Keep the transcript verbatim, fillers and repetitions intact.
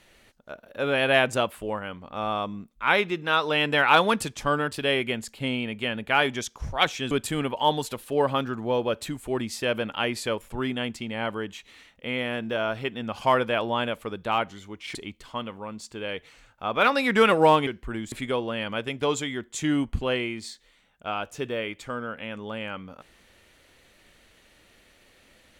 uh, it adds up for him. Um, I did not land there. I went to Turner today against Kane. Again, a guy who just crushes to a tune of almost a four hundred W O B A, two forty-seven I S O, three nineteen average, and uh, hitting in the heart of that lineup for the Dodgers, which a ton of runs today. Uh, but I don't think you're doing it wrong if you produce if you go Lamb. I think those are your two plays uh, today, Turner and Lamb.